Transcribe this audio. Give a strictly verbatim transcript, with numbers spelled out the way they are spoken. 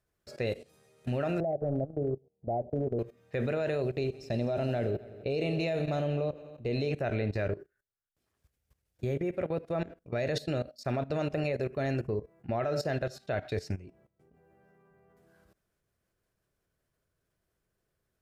వస్తే మూడు వందల యాభై మంది భారతీయులు ఫిబ్రవరి ఒకటి శనివారం నాడు ఎయిర్ ఇండియా విమానంలో ఢిల్లీకి తరలించారు. ఏపీ ప్రభుత్వం వైరస్ను సమర్థవంతంగా ఎదుర్కొనేందుకు మోడల్ సెంటర్స్ స్టార్ట్ చేసింది.